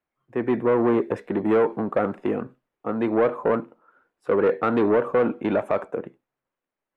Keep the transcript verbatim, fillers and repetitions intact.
David Bowie escribió un canción, Andy Warhol, sobre Andy Warhol y la Factory.